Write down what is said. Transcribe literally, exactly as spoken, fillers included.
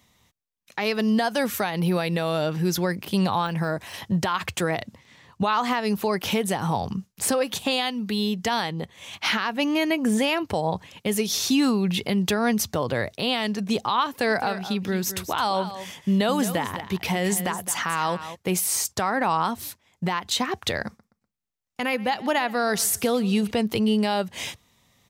I have another friend who I know of who's working on her doctorate while having four kids at home. So it can be done. Having an example is a huge endurance builder. And the author of, of Hebrews, Hebrews twelve, twelve knows, knows that, that because, because that's, that's how, how they start off that chapter. And I bet whatever skill you've been thinking of,